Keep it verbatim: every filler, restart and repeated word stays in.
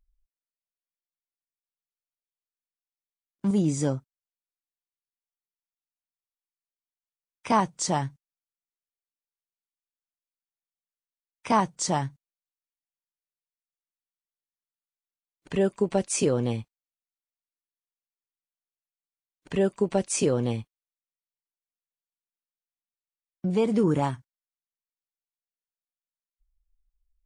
Viso. Caccia. Caccia. Preoccupazione. Preoccupazione. Verdura.